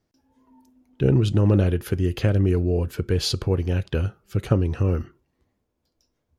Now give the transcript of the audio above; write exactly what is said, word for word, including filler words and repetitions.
Dern was nominated for the Academy Award for Best Supporting Actor for "Coming Home".